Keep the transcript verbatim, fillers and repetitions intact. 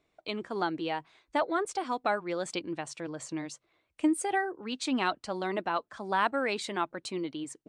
in Colombia that wants to help our real estate investor listeners. Consider reaching out to learn about collaboration opportunities